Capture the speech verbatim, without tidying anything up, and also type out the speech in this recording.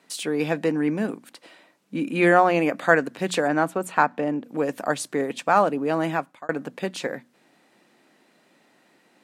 history have been removed. You're only going to get part of the picture, and that's what's happened with our spirituality. We only have part of the picture.